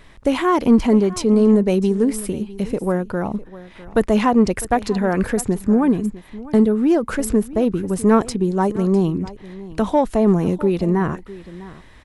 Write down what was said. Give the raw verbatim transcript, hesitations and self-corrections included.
They had intended to name the baby Lucy if it were a girl, but they hadn't expected her on Christmas morning, and a real Christmas baby was not to be lightly named. The whole family agreed in that.